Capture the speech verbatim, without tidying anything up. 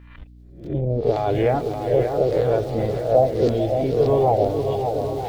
In Italia è stata trasmessa con il titolo "Rosa".